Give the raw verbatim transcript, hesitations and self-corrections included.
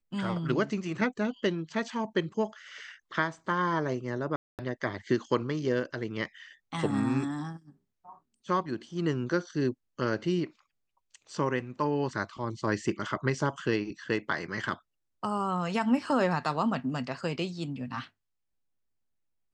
อืครับ หรือว่าม จริง ๆ ถ้า ถ้าเป็น ถ้าชอบเป็นพวกพาสตา อะไรอย่างเงี้ย แล้วแบบบรรยากาศคือคนไม่เยอะ อะไรเงี้ย อผม า ชอบอยู่ที่หนึ่ง ก็คือ เอ่อ ที่ Sorrento สาทรซอย สิบ อะครับ ไม่ทราบเคย เคยไปไหมครับ? เอ่อ ยังไม่เคยค่ะ แต่ว่าเหมือน เหมือนจะเคยได้ยินอยู่นะ